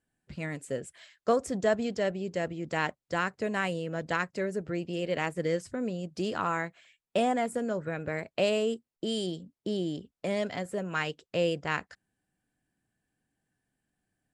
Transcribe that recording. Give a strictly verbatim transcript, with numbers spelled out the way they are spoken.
appearances. Go to w w w dot d r naima, doctor is abbreviated as it is for me, D R, N as in November, A E E, M as in Mike, A dot com.